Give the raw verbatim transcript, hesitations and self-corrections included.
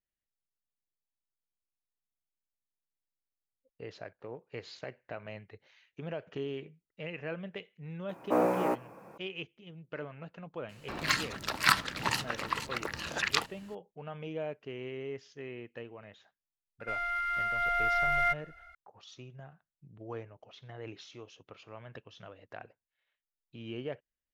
Exacto, exactamente. Y mira que eh, realmente no es que no quieren, eh, es que- perdón, no es que no puedan, es que no quieren. Déjame decirte, oye, yo tengo una amiga que es eh, taiwanesa, ¿verdad? Entonces, esa mujer cocina bueno, cocina delicioso, pero solamente cocina vegetales. Y ella